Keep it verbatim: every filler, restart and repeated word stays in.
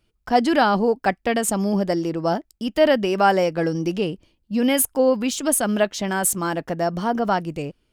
ಖಜುರಾಹೊ ಕಟ್ಟಡ ಸಮೂಹದಲ್ಲಿರುವ ಇತರ ದೇವಾಲಯಗಳೊಂದಿಗೆ ಯುನೆಸ್ಕೋ ವಿಶ್ವ ಸಂರಕ್ಷಣಾ ಸ್ಮಾರಕದ ಭಾಗವಾಗಿದೆ.